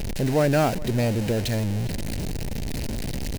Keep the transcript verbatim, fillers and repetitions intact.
"And why not?" demanded D'Artagnan.